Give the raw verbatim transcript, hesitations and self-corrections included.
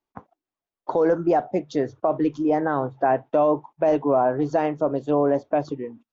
Columbia Pictures publicly announced that Doug Belgrad resigned from his role as president.